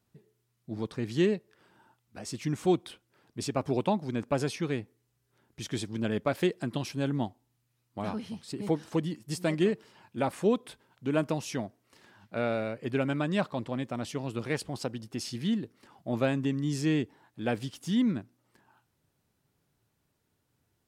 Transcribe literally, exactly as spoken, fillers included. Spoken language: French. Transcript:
ou votre évier, ben c'est une faute. Mais ce n'est pas pour autant que vous n'êtes pas assuré, puisque vous ne l'avez pas fait intentionnellement. Voilà. Il oui, faut, faut di- distinguer la faute de l'intention. Euh, et de la même manière, quand on est en assurance de responsabilité civile, on va indemniser la victime